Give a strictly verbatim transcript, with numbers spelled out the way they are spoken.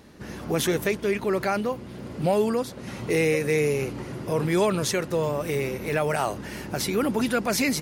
O en su defecto ir colocando módulos eh, de hormigón, ¿no es cierto?, eh, elaborado. Así que bueno, un poquito de paciencia.